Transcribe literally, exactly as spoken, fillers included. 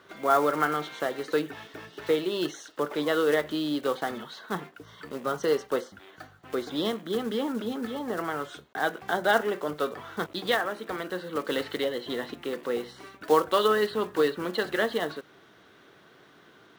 Wow, hermanos, o sea, yo estoy feliz porque ya duré aquí dos años. Entonces, pues, pues bien, bien, bien, bien, bien, hermanos, a, a darle con todo. Y ya, básicamente eso es lo que les quería decir, así que pues, por todo eso, pues, muchas gracias.